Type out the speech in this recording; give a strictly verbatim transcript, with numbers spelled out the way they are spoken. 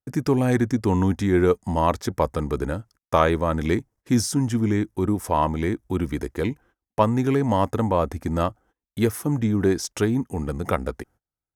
ആയിരത്തി തൊള്ളായിരത്തി തൊണ്ണൂറ്റിയേഴ് മാർച്ച് പത്തൊൻപതിന് തായ്വാനിലെ ഹിസ്സുൻഞ്ചുവിലെ ഒരു ഫാമിലെ ഒരു വിതയ്ക്കൽ പന്നികളെ മാത്രം ബാധിക്കുന്ന എഫ് എം ഡിയുടെ സ്ട്രെയിൻ ഉണ്ടെന്ന് കണ്ടെത്തി.